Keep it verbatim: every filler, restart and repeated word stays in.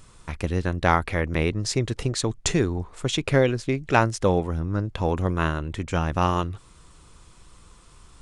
The jacketed and dark-haired maiden seemed to think so too, for she carelessly glanced over him and told her man to drive on.